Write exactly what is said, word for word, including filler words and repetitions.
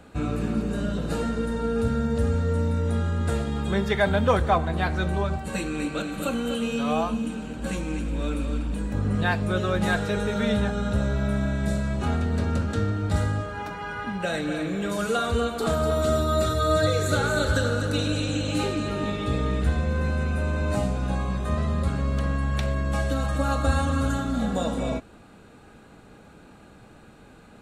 Mình chỉ cần ấn đổi cổng là nhạc dừng luôn. Tình mình bất phân ly. Đó. Tình mình buồn. Nhạc vừa rồi nhạc trên tivi nhá. Đành nhổ lòng thôi ra từ kỷ. Ta qua bao năm bỏ.